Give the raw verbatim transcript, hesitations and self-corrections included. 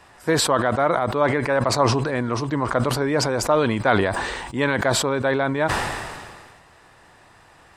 acceso a Qatar a todo aquel que haya pasado en los últimos catorce días haya estado en Italia. Y en el caso de Tailandia,